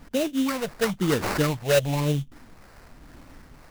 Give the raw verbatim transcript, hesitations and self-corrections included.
Don't you ever think to yourself, Red Line?